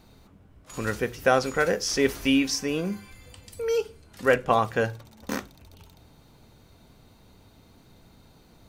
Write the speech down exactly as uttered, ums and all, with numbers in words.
one hundred fifty thousand credits. Sea of Thieves theme. Me. Red Parker.